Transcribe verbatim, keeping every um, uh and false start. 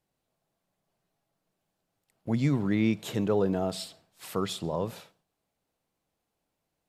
Will you rekindle in us first love?